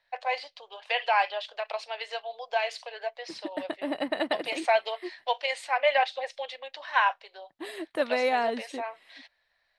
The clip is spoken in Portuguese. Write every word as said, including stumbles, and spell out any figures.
Atrás de tudo, verdade. Eu acho que da próxima vez eu vou mudar a escolha da pessoa, viu? Vou pensar, do... vou pensar melhor, acho que eu respondi muito rápido. Também acho. Pensar...